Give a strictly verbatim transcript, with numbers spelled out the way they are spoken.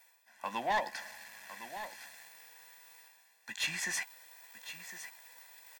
of the world, of the world. But Jesus, but Jesus